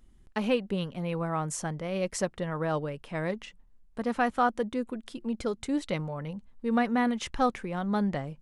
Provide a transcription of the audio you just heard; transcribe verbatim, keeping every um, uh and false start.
I hate being anywhere on Sunday except in a railway carriage, but if I thought the Duke would keep me till Tuesday morning, we might manage Peltry on Monday.